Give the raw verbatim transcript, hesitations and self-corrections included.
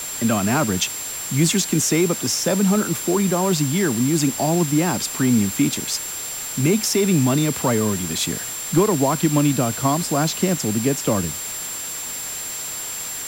And on average, users can save up to seven hundred forty dollars a year when using all of the app's premium features. Make saving money a priority this year. Go to rocketmoney dot com slash cancel to get started.